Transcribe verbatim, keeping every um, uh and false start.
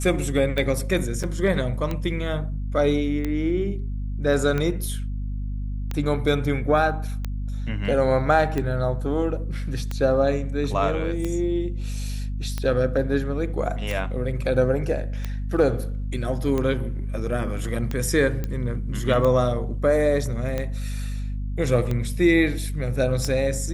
Sempre joguei na consola. Quer dizer, sempre joguei não. Quando tinha pai dez anitos, tinha um Pentium quatro, que era Uhum. uma máquina na altura. Isto já vai em Claro, dois mil esse. e... Isto já vai para em dois mil e quatro. Yeah. A brincar, a brincar. Pronto. E na altura adorava jogar no P C. E na- jogava Uhum. lá o P E S, não é? Uns joguinhos de tiros, inventaram o C S.